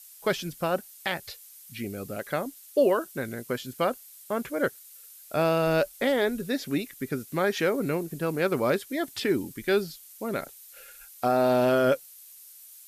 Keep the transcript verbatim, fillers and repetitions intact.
questionspod at gmail dot com or ninety-nine questions pod on Twitter. Uh, and this week, because it's my show and no one can tell me otherwise, we have two, because why not? Uh,